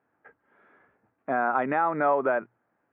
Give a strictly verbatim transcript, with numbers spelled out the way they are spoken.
Uh, I now know that